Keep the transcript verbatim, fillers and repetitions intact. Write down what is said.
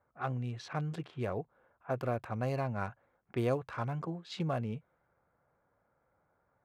आंनि सानरिखियाव आद्रा थानाय राङा बेयाव थानांगौ सिमानि